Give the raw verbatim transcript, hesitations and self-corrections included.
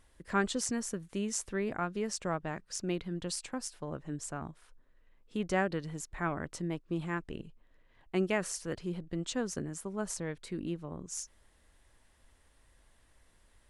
The consciousness of these three obvious drawbacks made him distrustful of himself. He doubted his power to make me happy, and guessed that he had been chosen as the lesser of two evils.